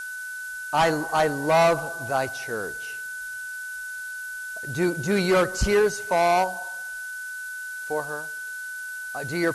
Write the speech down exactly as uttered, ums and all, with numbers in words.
I, I love thy church. Do, do your tears fall for her? Uh, do your